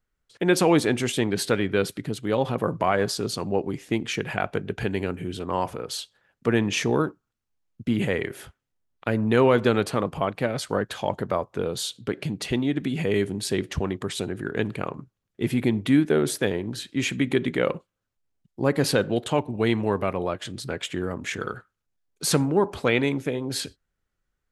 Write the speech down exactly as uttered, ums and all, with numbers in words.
And it's always interesting to study this because we all have our biases on what we think should happen depending on who's in office. But in short, behave. I know I've done a ton of podcasts where I talk about this, but continue to behave and save twenty percent of your income. If you can do those things, you should be good to go. Like I said, we'll talk way more about elections next year, I'm sure. Some more planning things.